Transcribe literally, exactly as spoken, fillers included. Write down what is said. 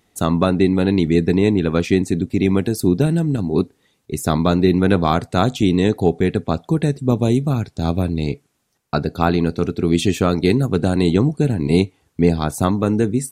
සම්බන්ධයෙන් වන නිවේදනය නිල වශයෙන් සිදු කිරීමට සූදානම් නමුත් ඒ සම්බන්ධයෙන් වන වාර්තා චීනය කෝපයට පත්කොට ඇති බවයි වාර්තා වන්නේ. අද කාලීන තොරතුරු විශේෂාංගයෙන් අවධානය යොමු කරන්නේ මේ හා සම්බන්ධ විස්තර